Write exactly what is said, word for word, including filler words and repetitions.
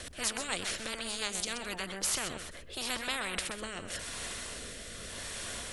His wife, many years younger than himself, he had married for love.